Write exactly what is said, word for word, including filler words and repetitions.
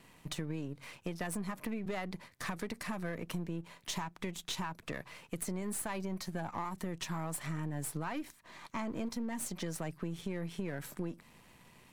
to read. It doesn't have to be read cover to cover. It can be chapter to chapter. It's an insight into the author Charles Hanna's life and into messages like we hear here. We